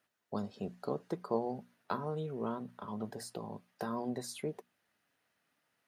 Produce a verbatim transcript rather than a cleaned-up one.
When he got the call, Ali ran out of the store down the street.